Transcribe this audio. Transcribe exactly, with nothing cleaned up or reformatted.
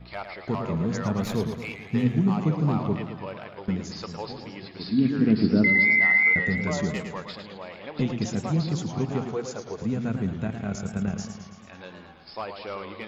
Porque no estaba solo. Ninguno fue con el poder necesario. Podía ser ayudado a la tentación. El que sabía que su propia fuerza podría dar ventaja a Satanás.